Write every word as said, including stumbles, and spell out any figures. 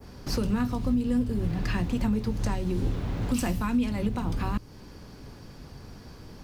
ส่วนมากเขาก็มีเรื่องอื่นนะคะที่ทำให้ทุกข์ใจอยู่คุณสายฟ้ามีอะไรหรือเปล่าคะ